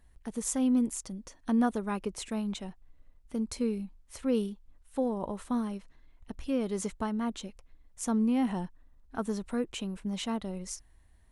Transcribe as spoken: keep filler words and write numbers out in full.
At the same instant another ragged stranger, then two, three, four or five, appeared as if by magic, some near her, others approaching from the shadows.